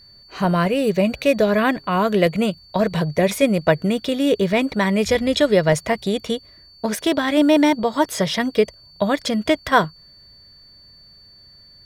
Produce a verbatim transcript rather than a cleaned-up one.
हमारे इवेंट के दौरान आग लगने और भगदड़ से निपटने के लिए इवेंट मैनेजर ने जो व्यवस्था की थी, उसके बारे में मैं बहुत सशंकित और चिंतित था।